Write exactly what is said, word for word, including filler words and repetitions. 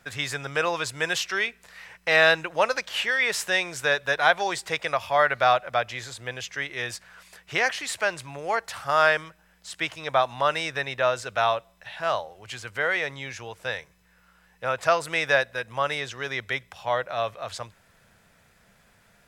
that he's in the middle of his ministry. And one of the curious things that, that I've always taken to heart about, about Jesus' ministry is he actually spends more time speaking about money than he does about hell, which is a very unusual thing. You know, it tells me that, that money is really a big part of, of some